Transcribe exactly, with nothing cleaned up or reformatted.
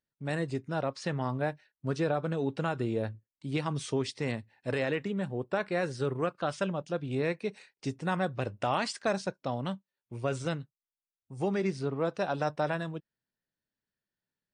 میں نے جتنا رب سے مانگا ہے مجھے رب نے اتنا دیا ہے، یہ ہم سوچتے ہیں۔ ریالٹی میں ہوتا کیا ہے، ضرورت کا اصل مطلب یہ ہے کہ جتنا میں برداشت کر سکتا ہوں نا، وزن، وہ میری ضرورت ہے۔ اللہ تعالیٰ نے مجھے